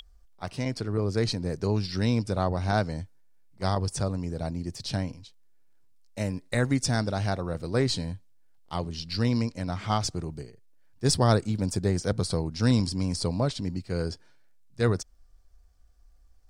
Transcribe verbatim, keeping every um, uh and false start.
I came to the realization that those dreams that I was having, God was telling me that I needed to change. And every time that I had a revelation, I was dreaming in a hospital bed. This is why even today's episode, dreams, means so much to me, because there were